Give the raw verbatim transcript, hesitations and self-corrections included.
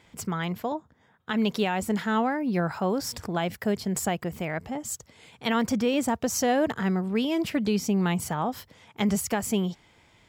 It's Mindful. I'm Nikki Eisenhower, your host, life coach, and psychotherapist. And on today's episode, I'm reintroducing myself and discussing